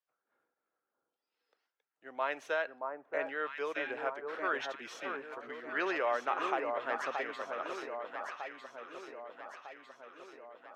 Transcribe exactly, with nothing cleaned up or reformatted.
Your mindset, your mindset and your ability and to have the courage to be seen for who you really are, not hiding behind something or someone else.